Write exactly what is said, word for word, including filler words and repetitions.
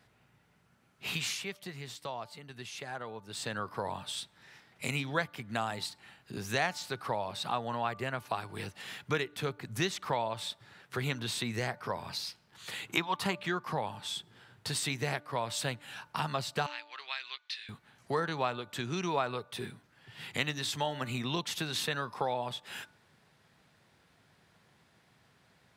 He shifted his thoughts into the shadow of the center cross. And he recognized that's the cross I want to identify with. But it took this cross for him to see that cross. It will take your cross to see that cross, saying, I must die. What do I look to? Where do I look to? Who do I look to? And in this moment, he looks to the center cross.